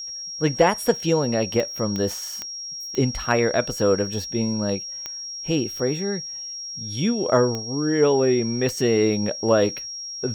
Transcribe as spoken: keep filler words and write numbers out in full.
Like, that's the feeling I get from this entire episode of just being like, hey, Frasier, you are really missing, like,